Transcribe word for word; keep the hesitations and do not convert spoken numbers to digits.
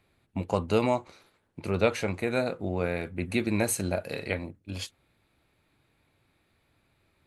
مقدمة introduction كده، وبتجيب الناس اللي يعني اللي